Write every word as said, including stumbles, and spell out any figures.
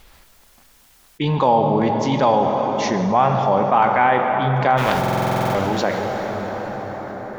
邊個會知道荃灣海霸街邊間雲吞麵最好食